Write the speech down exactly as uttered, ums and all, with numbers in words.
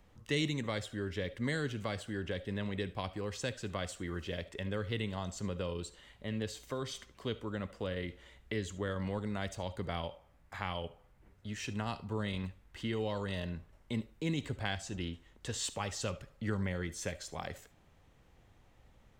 dating advice we reject, marriage advice we reject, and then we did popular sex advice we reject, and they're hitting on some of those. And this first clip we're going to play is where Morgan and I talk about how you should not bring P O R N in any capacity to spice up your married sex life.